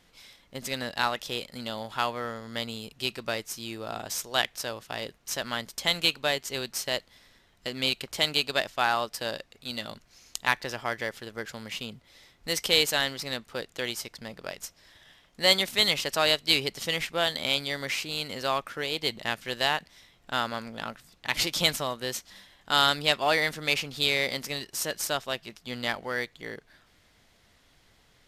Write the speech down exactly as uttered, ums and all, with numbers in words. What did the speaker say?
it's going to allocate, you know, however many gigabytes you uh, select. So if I set mine to ten gigabytes, it would set, it make a ten gigabyte file to, you know, act as a hard drive for the virtual machine. In this case, I'm just going to put thirty-six megabytes. And then you're finished. That's all you have to do. Hit the finish button and your machine is all created. After that, um, I'm going to actually cancel all this. Um, you have all your information here, and it's going to set stuff like your network, your